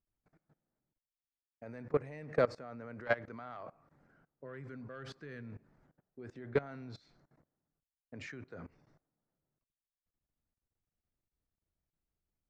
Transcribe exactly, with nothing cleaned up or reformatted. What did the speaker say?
and then put handcuffs on them and drag them out, or even burst in with your guns and shoot them.